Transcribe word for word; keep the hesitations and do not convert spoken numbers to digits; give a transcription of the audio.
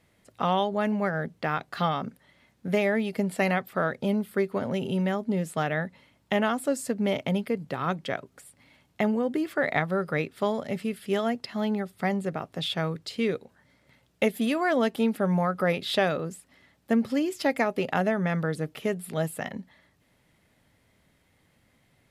It's all one word, .com. There you can sign up for our infrequently emailed newsletter and also submit any good dog jokes. And we'll be forever grateful if you feel like telling your friends about the show too. If you are looking for more great shows, then please check out the other members of Kids Listen.